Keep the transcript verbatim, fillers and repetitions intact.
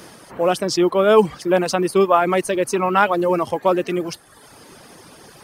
Olasten ziuko deu, lehen esan dizut, ba, emaitzek etzien honak, baina bueno, joko aldetik nik uste